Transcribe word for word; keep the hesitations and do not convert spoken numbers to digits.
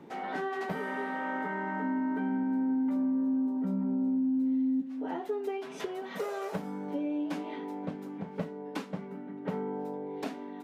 Whatever makes you happy.